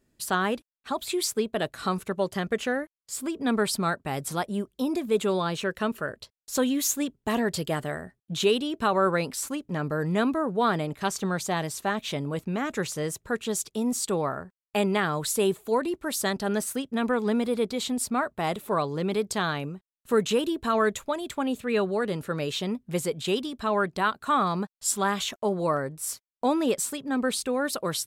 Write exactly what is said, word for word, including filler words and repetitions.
Side helps you sleep at a comfortable temperature. Sleep Number smart beds let you individualize your comfort, so you sleep better together. J D Power ranks Sleep Number number one in customer satisfaction with mattresses purchased in-store. And now save forty percent on the Sleep Number limited edition smart bed for a limited time. For J D Power twenty twenty-three award information, visit j d power dot com slash awards. Only at Sleep Number stores or